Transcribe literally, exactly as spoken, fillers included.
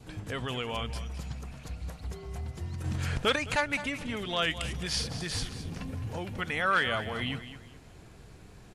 It really won't. Though they kind of give you like this this open area where you